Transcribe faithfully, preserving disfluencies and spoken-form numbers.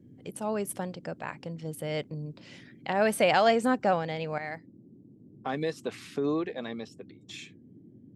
It's always fun to go back and visit, and I always say L A is not going anywhere. I miss the food and I miss the beach.